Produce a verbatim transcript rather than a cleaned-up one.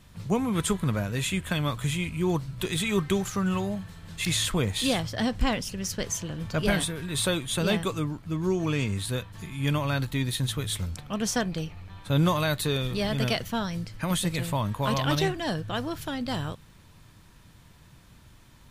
When we were talking about this, you came up because you, your is it your daughter-in-law? She's Swiss. Yes, her parents live in Switzerland. Her yeah. parents, so, so yeah. they've got the the rule is that you're not allowed to do this in Switzerland on a Sunday. So not allowed to. Yeah, they know, get fined. How much do they get fined? Quite a lot of money? I don't know, but I will find out.